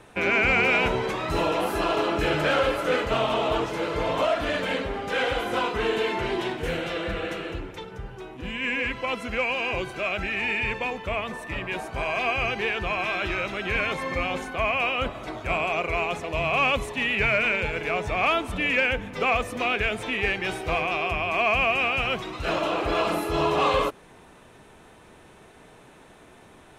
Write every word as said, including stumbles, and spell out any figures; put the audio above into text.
Звездами балканскими вспоминаем неспроста ярославские, рязанские да смоленские места.